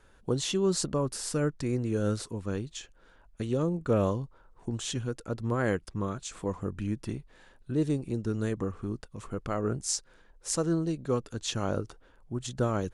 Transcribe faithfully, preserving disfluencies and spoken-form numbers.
When she was about thirteen years of age, a young girl whom she had admired much for her beauty, living in the neighborhood of her parents, suddenly got a child which died